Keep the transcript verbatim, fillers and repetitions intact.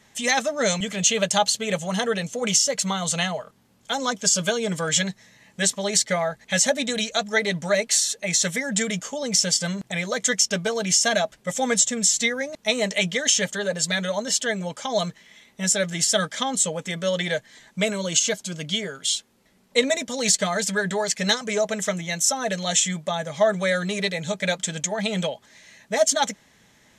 If you have the room, you can achieve a top speed of one hundred forty-six miles an hour. Unlike the civilian version, this police car has heavy-duty upgraded brakes, a severe-duty cooling system, an electric stability setup, performance-tuned steering, and a gear shifter that is mounted on the steering wheel column instead of the center console with the ability to manually shift through the gears. In many police cars, the rear doors cannot be opened from the inside unless you buy the hardware needed and hook it up to the door handle. That's not the